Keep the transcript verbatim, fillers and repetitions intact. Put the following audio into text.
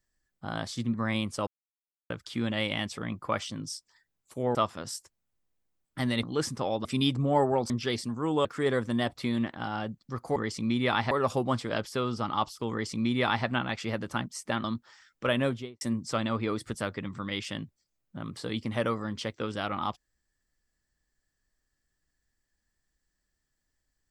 Uh, she's been bringing so of Q and A answering questions for Toughest. And then if you listen to all of them, if you need more worlds, and Jason Rulo, creator of the Neptune uh, Record Racing Media. I have recorded a whole bunch of episodes on Obstacle Racing Media. I have not actually had the time to sit down them, but I know Jason, so I know he always puts out good information. Um, so you can head over and check those out on Obstacle.